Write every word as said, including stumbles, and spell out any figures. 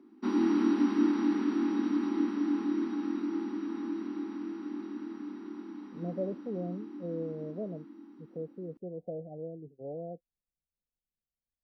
Me parece bien. Eh, bueno, ustedes sí decían, esa vez algo de Lisboa.